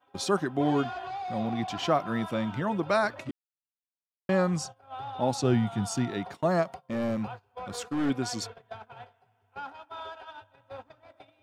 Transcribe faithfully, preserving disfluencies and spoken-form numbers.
the circuit board. Don't want to get you shot or anything. Here on the back, hands. Also, you can see a clamp and a screw. This is